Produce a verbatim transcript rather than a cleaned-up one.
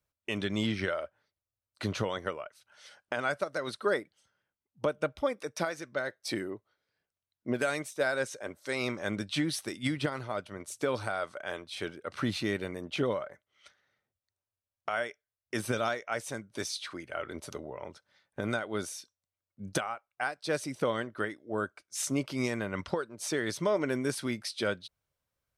Indonesia controlling her life. And I thought that was great. But the point that ties it back to medallion status and fame and the juice that you, John Hodgman, still have and should appreciate and enjoy, I is that I, I sent this tweet out into the world. And that was dot at Jesse Thorne. Great work sneaking in an important, serious moment in this week's Judge